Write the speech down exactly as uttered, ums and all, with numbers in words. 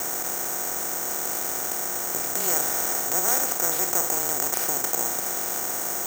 Сбер, давай расскажи какую-нибудь шутку.